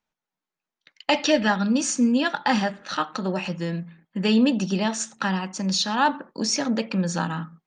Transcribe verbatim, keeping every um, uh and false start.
Akka daɣen i s-nniɣ ahat txaqeḍ weḥd-m, daymi i d-gliɣ s tqerɛet n ccrab, usiɣ-d ad kem-ẓreɣ.